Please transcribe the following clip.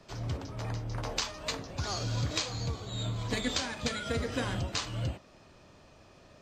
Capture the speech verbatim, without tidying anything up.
Take your time, Kenny. Take your time.